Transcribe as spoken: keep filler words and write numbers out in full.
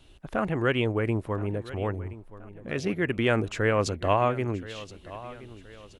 I found him ready and waiting for me next morning, as eager to be on the trail as a dog in leash.